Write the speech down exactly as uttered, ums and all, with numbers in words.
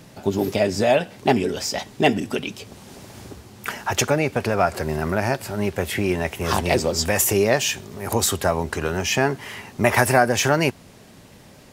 Ezzel nem jön össze, nem működik. Hát csak a népet leváltani nem lehet, a népet hülyének nézni hát ez az. Veszélyes, hosszú távon különösen, meg hát ráadásul a nép